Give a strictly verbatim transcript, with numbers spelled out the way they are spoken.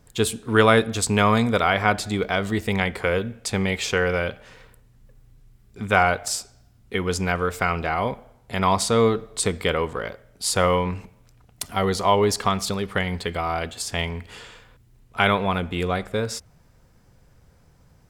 just realize, just knowing that I had to do everything I could to make sure that that it was never found out, and also to get over it. So I was always constantly praying to God, just saying, I don't want to be like this.